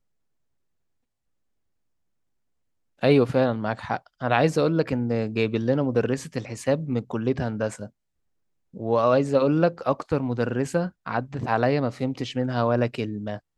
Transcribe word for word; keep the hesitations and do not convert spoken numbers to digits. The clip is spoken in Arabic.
ايوه فعلا معاك حق. انا عايز اقول لك ان جايبين لنا مدرسة الحساب من كلية هندسة، وعايز اقول لك اكتر مدرسة عدت عليا ما فهمتش منها ولا كلمة.